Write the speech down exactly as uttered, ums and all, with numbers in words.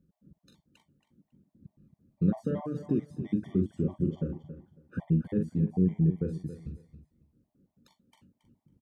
Nasarawa State is very close to Abuja and it has its own university.